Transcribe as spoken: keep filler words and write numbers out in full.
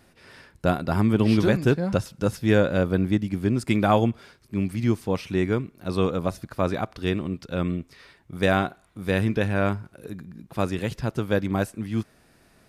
Da, da haben wir drum Stimmt, gewettet, ja. dass, dass wir, äh, wenn wir die gewinnen, es ging darum, es ging um Videovorschläge, also äh, was wir quasi abdrehen und ähm, wer, wer hinterher äh, quasi recht hatte, wer die meisten Views